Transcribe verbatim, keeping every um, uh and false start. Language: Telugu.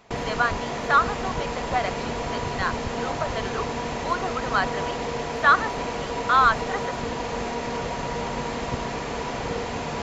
శవాన్ని సాహసోపేతంగా రక్షించి తెచ్చిన రూపధరుడు భూధవుడు మాత్రమే సాహసించి ఆ అస్త్ర